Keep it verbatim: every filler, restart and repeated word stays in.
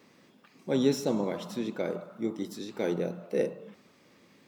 まあ、イエス様が羊飼い、良き羊飼いであって、